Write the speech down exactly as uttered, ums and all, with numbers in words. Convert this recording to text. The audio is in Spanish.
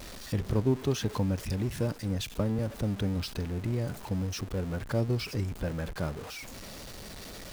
El producto se comercializa en España tanto en hostelería como en supermercados e hipermercados.